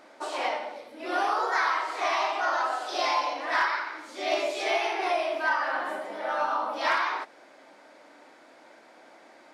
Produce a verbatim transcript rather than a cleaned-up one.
W dniu naszego święta życzymy Wam zdrowia,